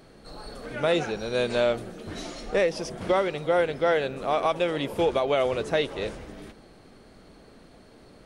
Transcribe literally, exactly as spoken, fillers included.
Amazing, and then um, yeah, it's just growing and growing and growing, and I, I've never really thought about where I want to take it.